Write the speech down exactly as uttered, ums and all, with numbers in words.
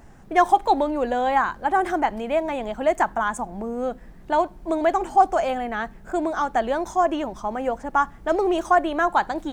ยังคบกับมึงอยู่เลยอ่ะแล้วเราทำแบบนี้ได้ยังไงอย่างไงเขาเรียกจับปลาสองมือแล้วมึงไม่ต้องโทษตัวเองเลยนะคือมึงเอาแต่เรื่องข้อดีของเขามายกใช่ปะแล้วมึงมีข้อดีมากกว่าตั้งกี่